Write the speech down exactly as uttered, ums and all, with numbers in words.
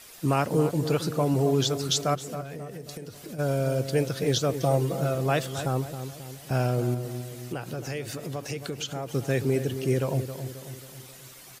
Maar om, om terug te komen, hoe is dat gestart? Uh, in twintig twintig is dat dan uh, live gegaan. Um, nou, dat heeft wat hiccups gehad, dat heeft meerdere keren op